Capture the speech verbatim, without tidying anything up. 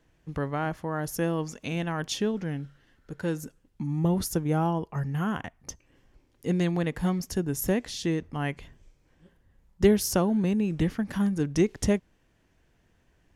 and provide for ourselves and our children, because most of y'all are not. And then when it comes to the sex shit, like, there's so many different kinds of dick tech.